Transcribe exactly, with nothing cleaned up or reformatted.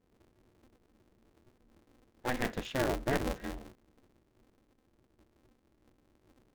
I had to share a bed with him.